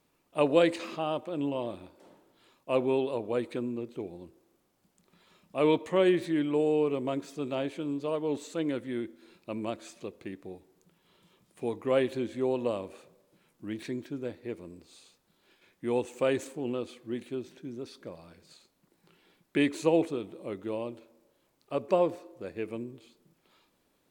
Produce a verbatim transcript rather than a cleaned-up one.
Awake, harp and lyre, I will awaken the dawn. I will praise you, Lord, amongst the nations. I will sing of you amongst the people. For great is your love, reaching to the heavens. Your faithfulness reaches to the skies. Be exalted, O God, above the heavens.